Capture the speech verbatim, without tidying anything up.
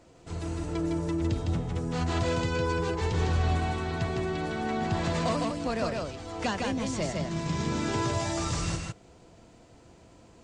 Hoy por hoy, Cadena Ser.